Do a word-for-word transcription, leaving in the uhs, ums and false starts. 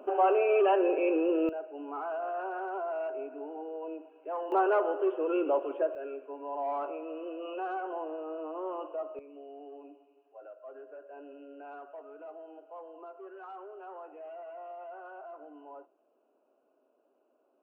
قليلا إنكم عائدون يوم نبطش البطشة الكبرى إنا منتقمون ولقد فتنا قبلهم قوم فرعون وجاءهم